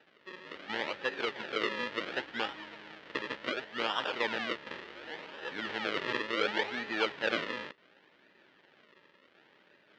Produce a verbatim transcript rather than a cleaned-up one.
معتقرة سببوه الحكمة اثنا عشر من مصر منهم الكرد واليهود والفرس